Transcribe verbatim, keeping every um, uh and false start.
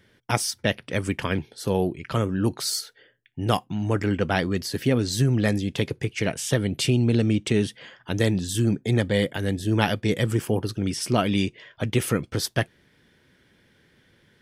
aspect every time, so it kind of looks not muddled about with. So if you have a zoom lens, you take a picture at seventeen millimeters and then zoom in a bit and then zoom out a bit, every photo is going to be slightly a different perspective.